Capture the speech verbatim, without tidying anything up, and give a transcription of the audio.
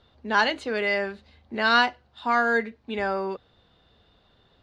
not intuitive, not hard, you know,